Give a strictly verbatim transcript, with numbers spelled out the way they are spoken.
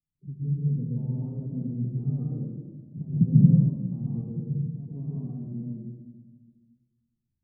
consists of the following municipalities: Kennett Hill, Copper, Campbell, and